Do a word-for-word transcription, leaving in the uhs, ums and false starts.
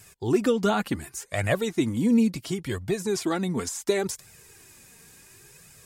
legal documents, and everything you need to keep your business running with Stamps.